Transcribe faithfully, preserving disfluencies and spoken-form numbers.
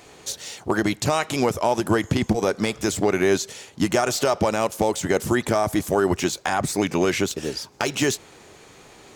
We're going to be talking with all the great people that make this what it is. You got to stop on out, folks. We got free coffee for you, which is absolutely delicious. It is. I just...